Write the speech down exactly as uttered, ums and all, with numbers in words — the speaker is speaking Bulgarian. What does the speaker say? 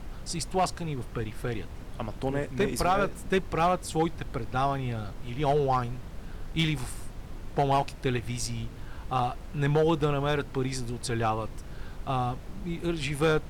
са изтласкани в периферията. Ама то не, те, не правят, изме... те правят своите предавания или онлайн, или в по-малки телевизии, а, не могат да намерят пари за да оцеляват, а, и живеят